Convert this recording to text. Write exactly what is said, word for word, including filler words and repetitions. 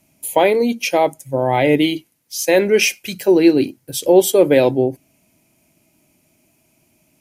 Finely chopped variety, Sandwich piccalilli, is also available.